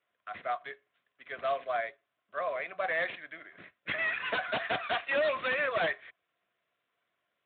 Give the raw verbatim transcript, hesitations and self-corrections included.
I stopped it because I was like, bro, ain't nobody asked you to do this. You know what I'm saying? Like,